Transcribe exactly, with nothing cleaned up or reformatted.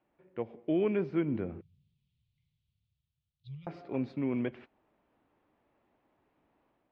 doch ohne Sünde. So lasst uns nun mit